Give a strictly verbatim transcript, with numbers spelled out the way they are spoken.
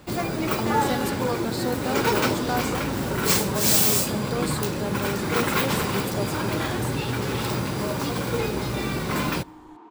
Comencem per sota, doncs passa, acompanyant els cantors surten de les bresques i els fills.